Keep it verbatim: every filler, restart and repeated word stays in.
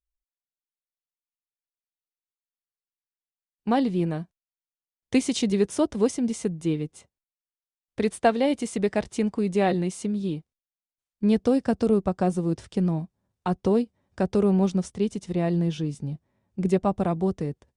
Мальвина. тысяча девятьсот восемьдесят девять. Представляете себе картинку идеальной семьи? Не той, которую показывают в кино, а той, которую можно встретить в реальной жизни, где папа работает,